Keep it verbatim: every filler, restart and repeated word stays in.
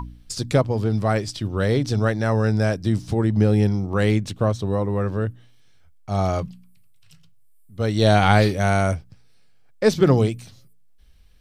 Just a couple of invites to raids, and right now we're in that do forty million raids across the world or whatever. Uh, but yeah, I uh, it's been a week.